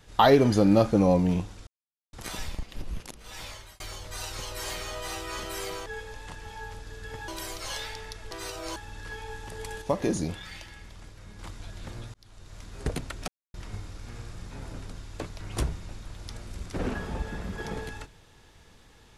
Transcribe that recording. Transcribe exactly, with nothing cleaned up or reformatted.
Items are nothing on me. Fuck is he?